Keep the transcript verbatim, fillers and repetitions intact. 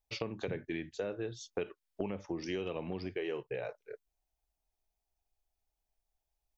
són caracteritzades per una fusió de la música i el teatre.